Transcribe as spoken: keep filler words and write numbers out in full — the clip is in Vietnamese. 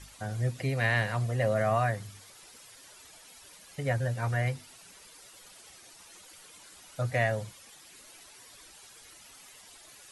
Ờ, Milky mà ông bị lừa rồi. Bây giờ tới lượt ông đi. Ok.